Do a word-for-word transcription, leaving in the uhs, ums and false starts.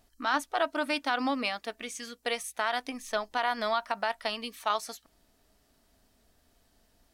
Mas, para aproveitar o momento, é preciso prestar atenção para não acabar caindo em falsas